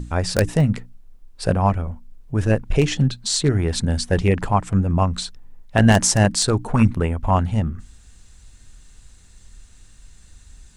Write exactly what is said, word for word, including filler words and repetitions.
Ice, I think, said Otto, with that patient seriousness that he had caught from the monks, and that sat so quaintly upon him.